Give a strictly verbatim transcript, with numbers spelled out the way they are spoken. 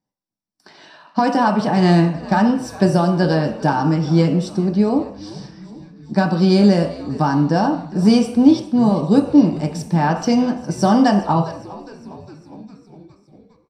Heute habe ich eine ganz besondere Dame hier im Studio, Gabriele Wander. Sie ist nicht nur Rückenexpertin, sondern auch